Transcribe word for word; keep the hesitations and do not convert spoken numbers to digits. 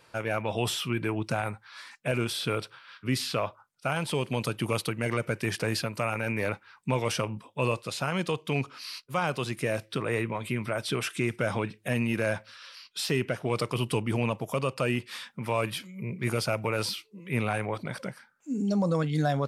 Skandinávjában hosszú idő után először visszatáncolt, mondhatjuk azt, hogy meglepetésre, hiszen talán ennél magasabb adatra számítottunk. Változik-e ettől a jegybank inflációs képe, hogy ennyire szépek voltak az utóbbi hónapok adatai, vagy igazából ez inline volt nektek? Nem mondom, hogy inline volt,